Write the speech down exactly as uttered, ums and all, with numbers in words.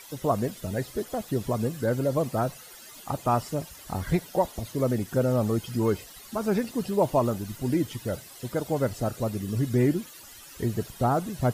O Flamengo está na expectativa, o Flamengo deve levantar a taça, a Recopa Sul-Americana na noite de hoje. Mas a gente continua falando de política. Eu quero conversar com Adelino Ribeiro, ex-deputado, vai